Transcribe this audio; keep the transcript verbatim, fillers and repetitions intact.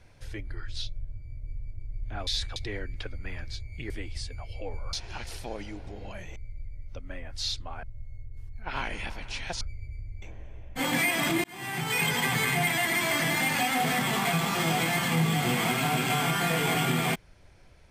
fingers. Alice stared into the man's ear face in horror. Not for you, boy. The man smiled. I have a chest.